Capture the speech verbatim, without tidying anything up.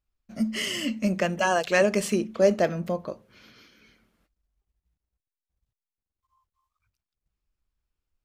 Encantada, claro que sí. Cuéntame un poco.